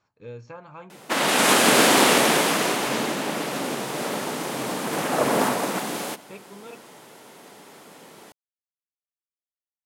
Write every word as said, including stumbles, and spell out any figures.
Ee, sen hangi pek bunları